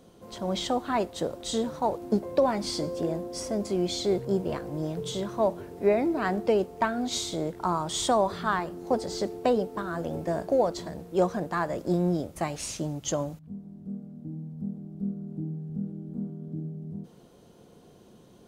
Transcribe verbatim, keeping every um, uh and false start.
成为受害者之后一段时间，甚至于是一两年之后，仍然对当时啊、呃、受害或者是被霸凌的过程有很大的阴影在心中。